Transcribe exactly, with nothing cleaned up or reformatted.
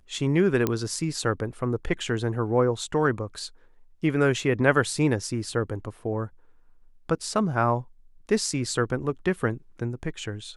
She knew that it was a sea serpent from the pictures in her royal storybooks, even though she had never seen a sea serpent before. But somehow, this sea serpent looked different than the pictures.